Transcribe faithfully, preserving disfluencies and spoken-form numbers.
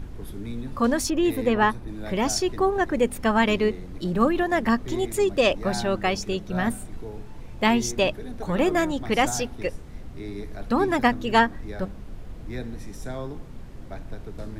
このシリーズではクラシック音楽で使われるいろいろな楽器についてご紹介していきます。題してこれ何クラシック。どんな楽器がど